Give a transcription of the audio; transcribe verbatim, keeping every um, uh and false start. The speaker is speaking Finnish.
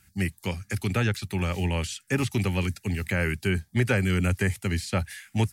Mikko, että kun tämä jakso tulee ulos, eduskuntavalit on jo käyty, mitä ei ole enää tehtävissä, mutta